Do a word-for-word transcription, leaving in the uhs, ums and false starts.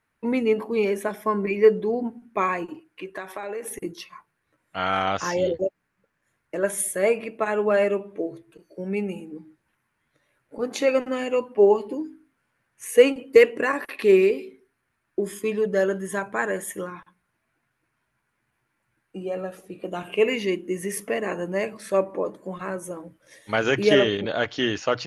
o menino conhece a família do pai, que está falecido já. Ah, Aí sim. ela, ela segue para o aeroporto com o menino. Quando chega no aeroporto, sem ter para quê, o filho dela desaparece lá. E ela fica daquele jeito, desesperada, né? Só pode, com razão. Mas aqui, ela... aqui, só te